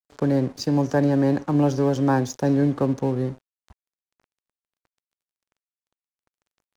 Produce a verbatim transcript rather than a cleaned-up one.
ponent simultàniament amb les dues mans, tan lluny com pugui.